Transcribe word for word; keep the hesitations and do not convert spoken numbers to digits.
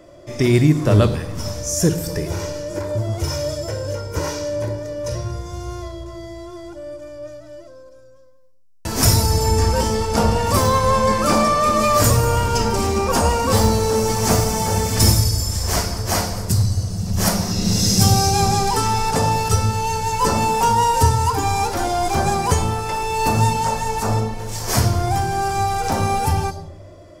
तेरी तलब है, सिर्फ तेरी।